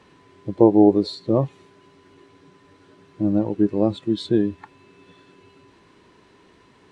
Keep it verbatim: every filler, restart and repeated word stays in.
above all this stuff, and that will be the last we see.